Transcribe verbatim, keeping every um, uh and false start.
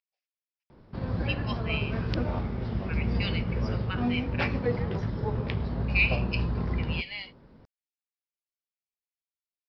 tipos de religiones que son más de prácticas que estos que vienen